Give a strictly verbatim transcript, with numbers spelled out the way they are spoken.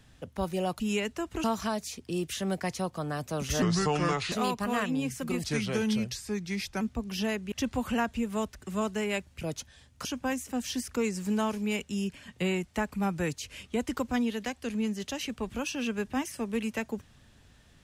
Powielokroć to proszę kochać i przymykać oko na to, że przymykać są naszymi panami. Niech sobie w tej doniczce gdzieś tam pogrzebie, czy pochlapie wod, wodę jak proć. Proszę Państwa, wszystko jest w normie i y, tak ma być. Ja tylko Pani redaktor w międzyczasie poproszę, żeby Państwo byli tak